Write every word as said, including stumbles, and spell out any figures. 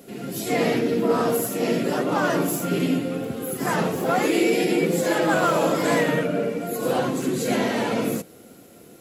Cień boskiej do Polski, za twoim przerodem złączył się